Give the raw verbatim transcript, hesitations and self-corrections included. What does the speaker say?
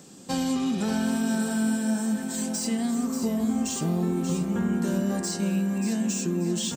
我们牵红手印的情缘书上